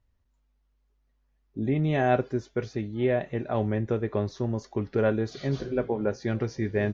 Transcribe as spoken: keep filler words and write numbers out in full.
Línea Artes perseguía el aumento de consumos culturales entre la población residente en la ciudad.